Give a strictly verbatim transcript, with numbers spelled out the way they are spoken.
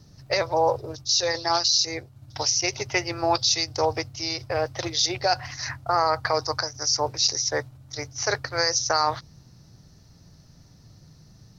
evo će naši posjetitelji moći dobiti tri žiga kao dokaz da su obišli sve tri crkve sa